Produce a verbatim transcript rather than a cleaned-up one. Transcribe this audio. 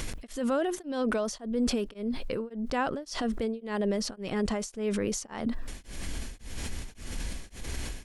If the vote of the mill girls had been taken, it would doubtless have been unanimous on the anti-slavery side.